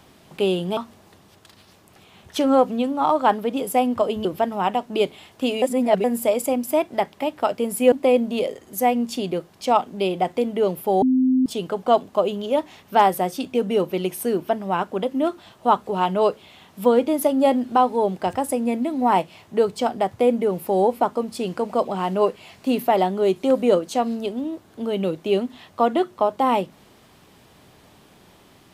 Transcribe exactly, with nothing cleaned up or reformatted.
kề ngay. Trường hợp những ngõ gắn với địa danh có ý nghĩa văn hóa đặc biệt thì Ủy ban Nhà Bếp sẽ xem xét đặt cách gọi tên riêng. Tên địa danh chỉ được chọn để đặt tên đường phố, công trình công cộng có ý nghĩa và giá trị tiêu biểu về lịch sử văn hóa của đất nước hoặc của Hà Nội. Với tên danh nhân bao gồm cả các danh nhân nước ngoài được chọn đặt tên đường phố và công trình công cộng ở Hà Nội thì phải là người tiêu biểu trong những người nổi tiếng, có đức, có tài,